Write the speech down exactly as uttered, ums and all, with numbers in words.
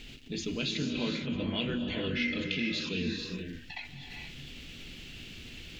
is the western part of the modern parish of Kingsclere.